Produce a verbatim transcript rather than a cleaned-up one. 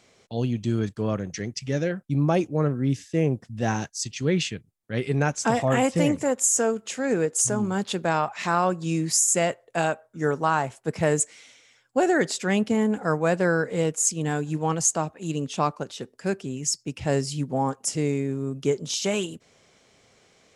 all you do is go out and drink together, you might want to rethink that situation, right? And that's the hard I, I thing. I think that's so true. It's so mm. much about how you set up your life, because whether it's drinking or whether it's, you know, you want to stop eating chocolate chip cookies because you want to get in shape,